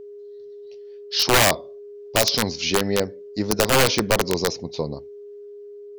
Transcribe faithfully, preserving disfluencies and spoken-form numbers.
Szła, patrząc w ziemię, i wydawała się bardzo zasmucona.